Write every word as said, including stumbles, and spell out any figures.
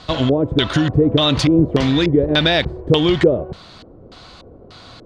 Watch the crew take on teams from Liga M X Toluca.